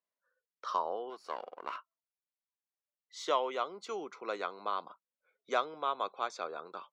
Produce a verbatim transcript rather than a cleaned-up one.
逃走了。小羊救出了羊妈妈，羊妈妈夸小羊道：